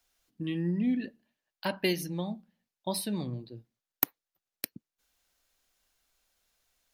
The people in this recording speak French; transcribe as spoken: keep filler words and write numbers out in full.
Nul apaisement en ce monde.